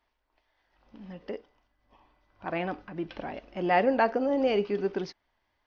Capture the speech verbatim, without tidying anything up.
എന്നിട്ട് പറയണം അഭിപ്രായം. എല്ലാവരും ഉണ്ടാക്കുന്നത് തന്നെയായിരിക്കും ഇത് തൃശ്ശൂർ